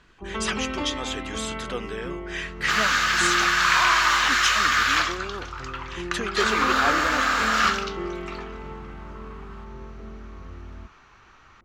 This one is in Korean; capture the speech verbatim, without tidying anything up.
삼십 분 지나서 뉴스 뜨던데요. 그냥 뉴스가 한참 느린 거예요. 트위터에서 이게 다 일어났어요.